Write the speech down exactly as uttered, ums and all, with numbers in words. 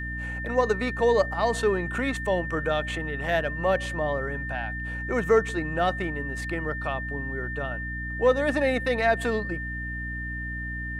And while the V-Cola also increased foam production, it had a much smaller impact. There was virtually nothing in the skimmer cup when we were done. Well, there isn't anything absolutely